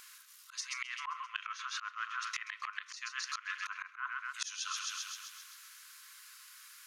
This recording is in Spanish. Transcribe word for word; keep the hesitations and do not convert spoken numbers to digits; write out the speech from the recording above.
Asimismo, numerosos arroyos tienen conexiones con el Paraná y sus afluentes.